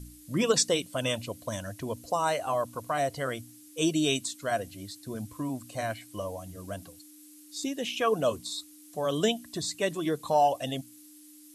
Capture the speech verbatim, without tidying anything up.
real estate financial planner to apply our proprietary eighty-eight strategies to improve cash flow on your rentals. See the show notes for a link to schedule your call and